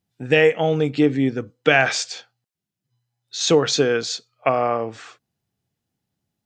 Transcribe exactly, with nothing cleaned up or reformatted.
they only give you the best sources of